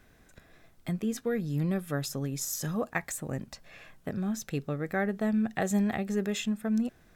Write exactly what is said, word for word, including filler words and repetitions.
And these were universally so excellent that most people regarded them as an exhibition from the